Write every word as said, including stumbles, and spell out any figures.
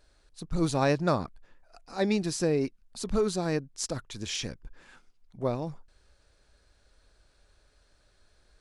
Suppose I had not. I mean to say, suppose I had stuck to the ship. Well,